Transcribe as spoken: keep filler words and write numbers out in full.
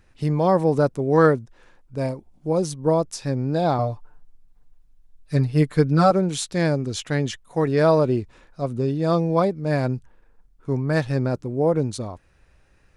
He marveled at the word that was brought to him now, and he could not understand the strange cordiality of the young white man who met him at the warden's office.